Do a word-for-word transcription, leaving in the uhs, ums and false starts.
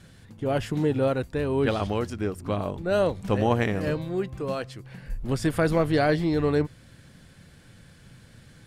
que eu acho o melhor até hoje. Pelo amor de Deus, qual? Não. Tô é, morrendo. É muito ótimo. Você faz uma viagem, eu não lembro